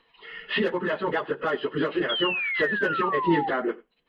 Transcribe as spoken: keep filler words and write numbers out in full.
Si la population garde cette taille sur plusieurs générations, sa disparition est inéluctable.